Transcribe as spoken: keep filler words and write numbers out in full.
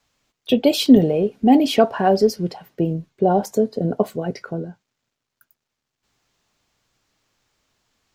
Traditionally, many shophouses would have been plastered an off-white colour.